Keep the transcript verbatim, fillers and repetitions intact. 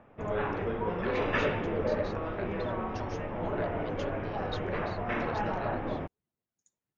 Les darreres, just un any i mig o un dia després de les darreres.